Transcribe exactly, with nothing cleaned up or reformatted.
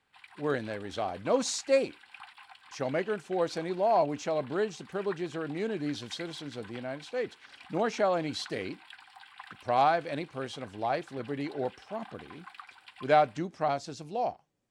wherein they reside. No state shall make or enforce any law which shall abridge the privileges or immunities of citizens of the United States, nor shall any state deprive any person of life, liberty, or property without due process of law.